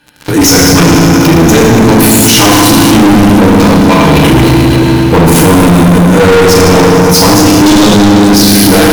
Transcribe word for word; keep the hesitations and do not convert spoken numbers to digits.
Exakt denselben Kopfschacht unterbei. Und von äh, zwanzig Metern bis vielleicht